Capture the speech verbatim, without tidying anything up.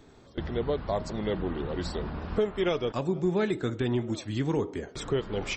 А вы бывали когда-нибудь в Европе?